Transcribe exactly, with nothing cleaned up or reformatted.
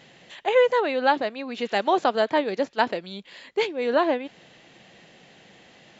Every time when you laugh at me which is like most of the time you will just laugh at me then when you laugh at me